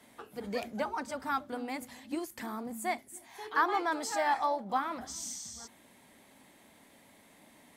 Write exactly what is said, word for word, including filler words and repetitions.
But don't want your compliments, use common sense. I'm a Michelle Obama. Shh.